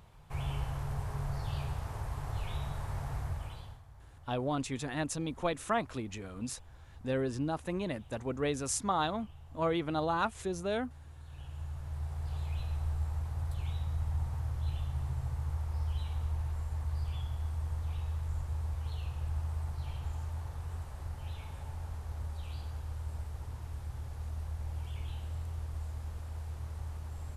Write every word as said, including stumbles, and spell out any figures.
I want you to answer me quite frankly, Jones. There is nothing in it that would raise a smile, or even a laugh, is there?